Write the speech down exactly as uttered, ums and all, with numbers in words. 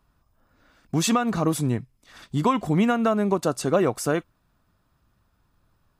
무심한 가로수님, 이걸 고민한다는 것 자체가 역사의